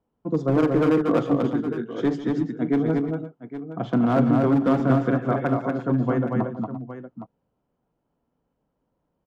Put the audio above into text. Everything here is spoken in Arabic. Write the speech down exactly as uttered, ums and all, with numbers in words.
نقطة صغيرة كده اللي هي بتبقى شنطة الشيست دي هجيبها عشان نعدي لو انت مثلا في رحلة حاجة حاجة في موبايلك معاك.